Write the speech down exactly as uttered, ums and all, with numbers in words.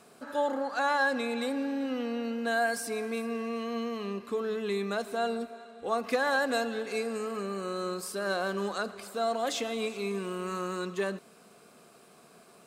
القرآن للناس من كل مثل وكان الإنسان أكثر شيء جدلا